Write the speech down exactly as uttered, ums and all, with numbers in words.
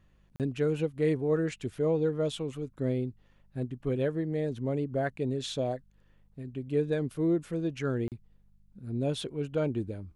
Then Joseph gave orders to fill their vessels with grain, and to put every man's money back in his sack, and to give them food for the journey, and thus it was done to them.